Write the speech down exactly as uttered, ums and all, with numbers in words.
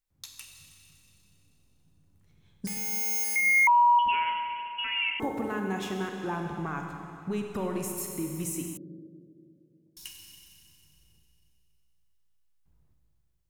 Popular national landmark where tourists they visit.